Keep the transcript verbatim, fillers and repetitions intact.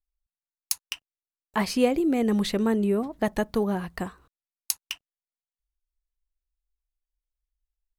Aciari mena mũcemanio gatatũ gaka.